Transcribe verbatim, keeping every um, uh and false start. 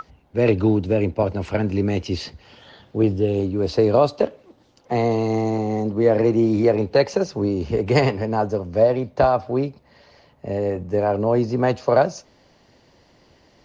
very good, very important friendly matches with the U S A roster. And we are ready here in Texas. We, again, another very tough week. Uh, there are no easy match for us.